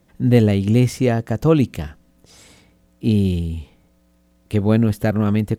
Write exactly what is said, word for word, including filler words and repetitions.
de la Iglesia Católica. Y qué bueno estar nuevamente